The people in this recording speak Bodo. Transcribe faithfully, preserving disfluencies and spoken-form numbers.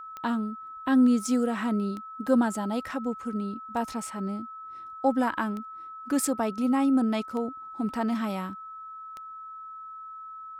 आं आंनि जिउ राहानि गोमाजानाय खाबुफोरनि बाथ्रा सानो, अब्ला आं गोसो बायग्लिनाय मोन्नायखौ हमथानो हाया।